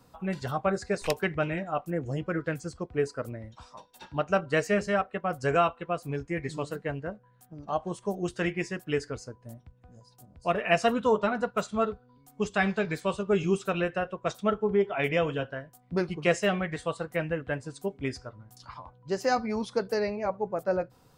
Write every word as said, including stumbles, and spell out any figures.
आपने जहाँ पर इसके सॉकेट बने आपने वहीं पर यूटेंसिल्स को प्लेस करने हैं। हाँ। मतलब जैसे जैसे आपके पास जगह आपके पास मिलती है डिशवॉशर के अंदर, आप उसको उस तरीके से प्लेस कर सकते हैं। और ऐसा भी तो होता है ना, जब कस्टमर कुछ टाइम तक डिशवॉशर को यूज कर लेता है तो कस्टमर को भी एक आइडिया हो जाता है कि कैसे हमें डिशवॉशर के अंदर यूटेंसिल्स को प्लेस करना है। हाँ, जैसे आप यूज करते रहेंगे आपको पता लग